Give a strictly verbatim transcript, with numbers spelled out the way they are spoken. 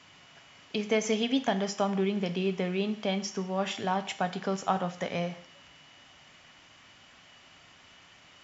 If there's a heavy thunderstorm during the day, the rain tends to wash large particles out of the air.